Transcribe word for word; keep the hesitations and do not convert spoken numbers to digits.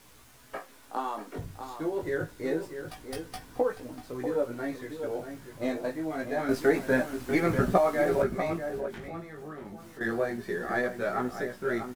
Um, stool here is, is porcelain, so we do have a nicer stool, and I do want to demonstrate that even for tall guys like me, plenty of room for your legs here. I have to, I'm six three.